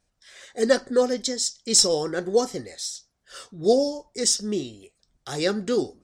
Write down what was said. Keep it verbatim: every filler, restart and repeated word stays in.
and acknowledges his own unworthiness. Woe is me, I am doomed.